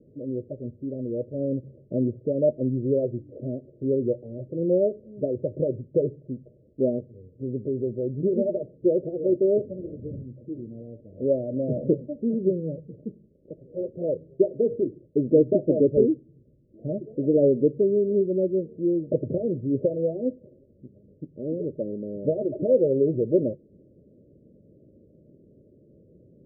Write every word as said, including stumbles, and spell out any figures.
when you're fucking seat on the airplane and you stand up and you realize you can't feel your ass anymore, mm-hmm. that is a big ghost cheek. Yeah. There's a big, big, big. Do you know that stroke out right there? Yeah, no. Yeah, ghost cheek. Is ghost cheek a good thing? Huh? Is it like a good thing when you whenever you... It depends. Do you stand on your ass? I understand, man. That would be terrible to lose it, wouldn't it?